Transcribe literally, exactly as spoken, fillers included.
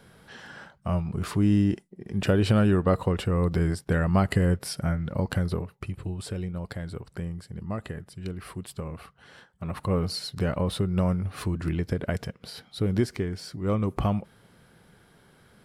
Um, if we, in traditional Yoruba culture, there's there are markets and all kinds of people selling all kinds of things in the market, usually food stuff. And of course, there are also non-food related items. So in this case, we all know palm